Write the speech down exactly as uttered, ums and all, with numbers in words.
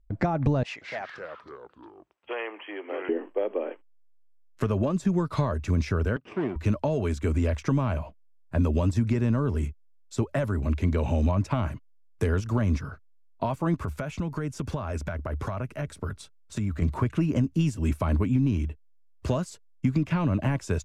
God bless you, Captain. Same to you, my dear. Bye-bye. For the ones who work hard to ensure their crew can always go the extra mile, and the ones who get in early so everyone can go home on time, there's Grainger, offering professional-grade supplies backed by product experts so you can quickly and easily find what you need. Plus, you can count on access